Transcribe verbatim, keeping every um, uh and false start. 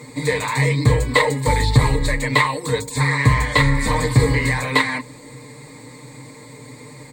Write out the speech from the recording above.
That I ain't gon' go for this Jones checking all the time. Talking to me out of line.